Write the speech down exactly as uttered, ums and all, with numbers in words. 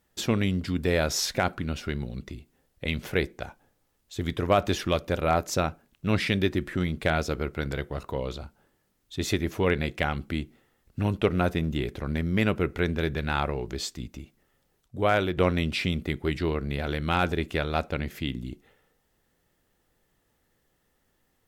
Sono in Giudea, scappino sui monti, e in fretta. Se vi trovate sulla terrazza, non scendete più in casa per prendere qualcosa. Se siete fuori nei campi, non tornate indietro, nemmeno per prendere denaro o vestiti. Guai alle donne incinte in quei giorni, alle madri che allattano i figli.